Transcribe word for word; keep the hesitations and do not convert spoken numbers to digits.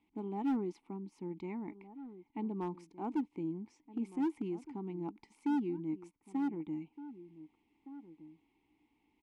The letter is from Sir Derek, and amongst other things, he says he is coming up to see you next Saturday.